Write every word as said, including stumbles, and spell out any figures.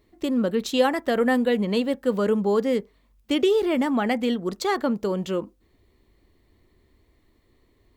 தின் மகிழ்ச்சியான தருணங்கள் நினைவிற்கு வரும்போது திடீரென மனதில் உற்சாகம் தோன்றும்.